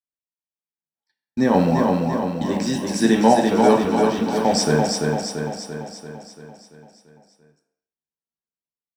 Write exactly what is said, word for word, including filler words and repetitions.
Néanmoins, Néanmoins, il existe des éléments en faveur de l'origine française.